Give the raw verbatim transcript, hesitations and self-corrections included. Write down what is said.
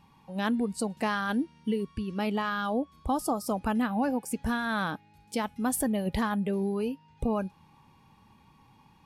งานบุญสงกรานต์หรือปีใหม่ลาวพ.ศ. สองพันห้าร้อยหกสิบห้าจัดมาเสนอทานโดยพร